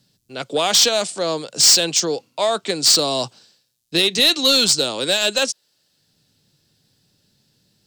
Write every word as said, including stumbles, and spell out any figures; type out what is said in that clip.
Naquasha from Central Arkansas. They did lose, though, and that, that's